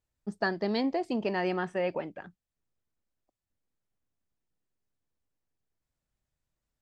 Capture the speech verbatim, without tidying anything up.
constantemente sin que nadie más se dé cuenta.